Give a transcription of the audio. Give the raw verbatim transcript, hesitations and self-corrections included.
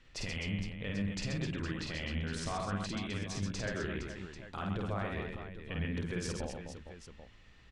tamed and intended to retain their sovereignty in its integrity, undivided and indivisible.